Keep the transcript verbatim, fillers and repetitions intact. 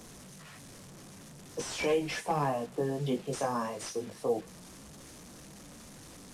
A strange fire burned in his eyes when thought